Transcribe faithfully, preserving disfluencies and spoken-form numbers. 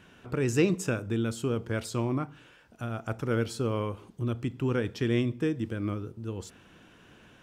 La presenza della sua persona uh, attraverso una pittura eccellente di Bernardo